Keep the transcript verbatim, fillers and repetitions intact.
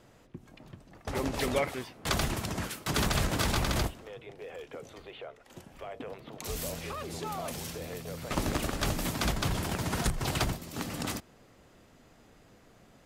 Jung, läuft nicht. Nicht mehr den Behälter zu sichern. Weiteren Zugriff auf den Behälter verhindern.